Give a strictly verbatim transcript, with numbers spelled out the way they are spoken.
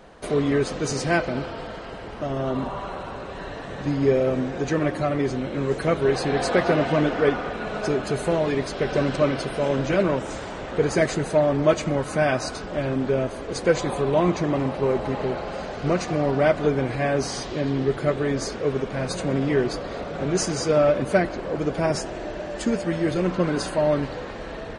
Four years that this has happened, um, the um, the German economy is in, in recovery, so you'd expect unemployment rate to, to fall. You'd expect unemployment to fall in general, but it's actually fallen much more fast, and uh, especially for long-term unemployed people, much more rapidly than it has in recoveries over the past twenty years. And this is, uh, in fact, over the past two or three years, unemployment has fallen